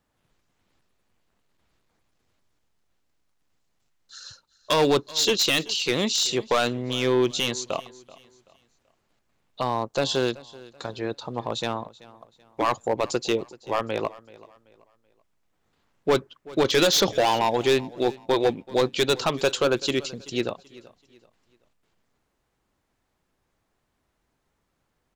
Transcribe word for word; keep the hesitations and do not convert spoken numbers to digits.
呃，我之前挺喜欢 New Jeans 的，啊、但是感觉他们好像玩火把自己玩没了。我我觉得是黄了，我觉得我我我我觉得他们再出来的几率挺低的。